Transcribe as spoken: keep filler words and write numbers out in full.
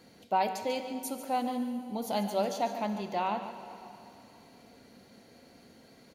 Beitreten zu können, muss ein solcher Kandidat